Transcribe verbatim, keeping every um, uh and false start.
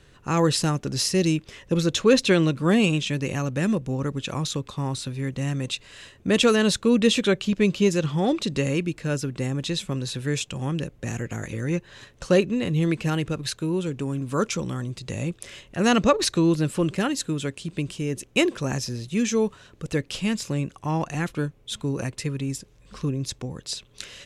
Hours south of the city, there was a twister in LaGrange near the Alabama border, which also caused severe damage. Metro Atlanta school districts are keeping kids at home today because of damages from the severe storm that battered our area. Clayton and Henry County Public Schools are doing virtual learning today. Atlanta Public Schools and Fulton County Schools are keeping kids in classes as usual, but they're canceling all after-school activities, including sports.